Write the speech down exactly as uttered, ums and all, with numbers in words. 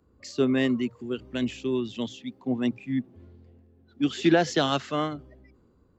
semaine, découvrir plein de choses, j'en suis convaincu. Ursula Séraphin,